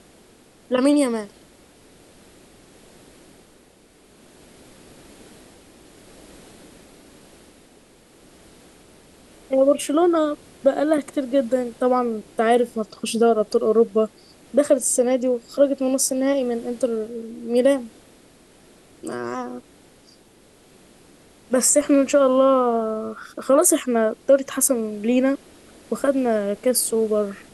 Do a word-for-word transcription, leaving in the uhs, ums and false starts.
لامين يامال. هي برشلونة بقالها كتير جدا طبعا، انت عارف ما بتخش دوري ابطال اوروبا. دخلت السنة دي وخرجت من نص النهائي من انتر ميلان. آه، بس احنا ان شاء الله خلاص احنا الدوري اتحسن لينا، وخدنا كاس سوبر.